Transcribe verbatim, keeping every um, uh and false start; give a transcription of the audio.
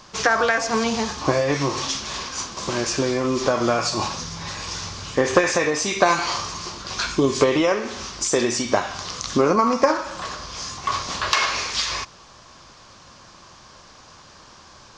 Tablazo, mija. Eh, pues, pues le dio un tablazo. Esta es cerecita. Imperial cerecita. ¿Verdad, mamita?